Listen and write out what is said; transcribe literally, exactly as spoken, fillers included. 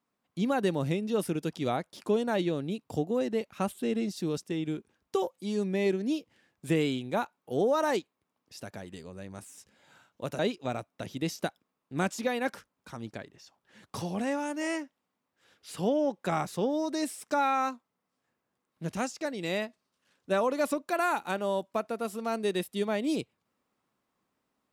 今でも返事をするときは聞こえないように小声で発声練習をしているというメールに全員が大笑いした回でございます。お互い笑った日でした。間違いなく神回でしょう。これはね、そうかそうですか。確かにね。だから俺がそっからあのパッタタスマンデーですっていう前に